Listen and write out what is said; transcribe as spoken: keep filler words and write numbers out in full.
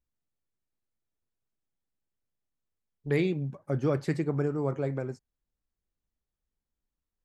नहीं, जो अच्छी अच्छी कंपनी में वर्क लाइफ बैलेंस